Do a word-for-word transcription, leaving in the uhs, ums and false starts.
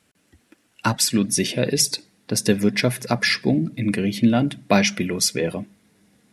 Absolut sicher ist, dass der Wirtschaftsabschwung in Griechenland beispiellos wäre.